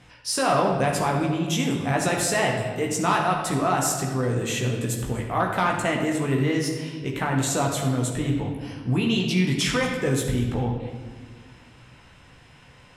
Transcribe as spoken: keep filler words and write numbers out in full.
So that's why we need you. As I've said, it's not up to us to grow this show at this point. Our content is what it is. It kind of sucks for most people. We need you to trick those people